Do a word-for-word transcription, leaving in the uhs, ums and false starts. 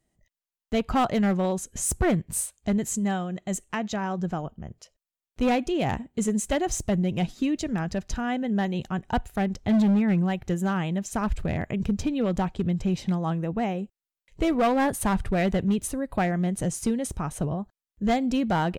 They call intervals sprints, and it's known as agile development. The idea is instead of spending a huge amount of time and money on upfront engineering-like design of software and continual documentation along the way, they roll out software that meets the requirements as soon as possible, then debug